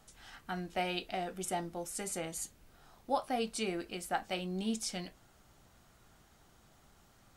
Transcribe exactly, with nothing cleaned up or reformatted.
and they uh, resemble scissors. What they do is that they neaten